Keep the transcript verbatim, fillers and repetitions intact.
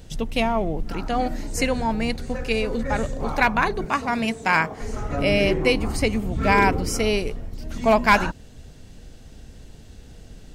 do que a outra. Então, seria um momento porque o, o trabalho do parlamentar é, ter de ser divulgado, ser colocado em